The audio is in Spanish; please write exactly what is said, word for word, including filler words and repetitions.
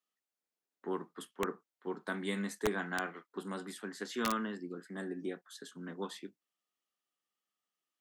por, pues por, por también este ganar pues más visualizaciones. Digo, al final del día pues es un negocio.